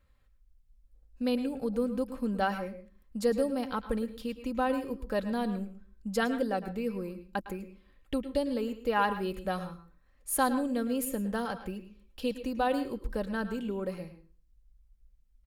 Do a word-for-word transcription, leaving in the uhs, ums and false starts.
ਮੈਨੂੰ ਉਦੋਂ ਦੁੱਖ ਹੁੰਦਾ ਹੈ ਜਦੋਂ ਮੈਂ ਆਪਣੇ ਖੇਤੀਬਾੜੀ ਉਪਕਰਨਾਂ ਨੂੰ ਜੰਗ ਲੱਗਦੇ ਹੋਏ ਅਤੇ ਟੁੱਟਣ ਲਈ ਤਿਆਰ ਵੇਖਦਾ ਹਾਂ। ਸਾਨੂੰ ਨਵੇਂ ਸੰਦਾਂ ਅਤੇ ਖੇਤੀਬਾੜੀ ਉਪਕਰਨਾਂ ਦੀ ਲੋੜ ਹੈ।